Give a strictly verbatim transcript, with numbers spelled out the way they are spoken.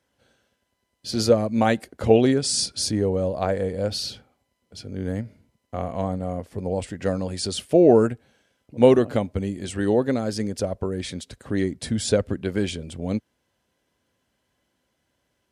This is uh, Mike Colias, C O L I A S. That's a new name. Uh, on uh, from the Wall Street Journal. He says Ford Motor Company is reorganizing its operations to create two separate divisions. One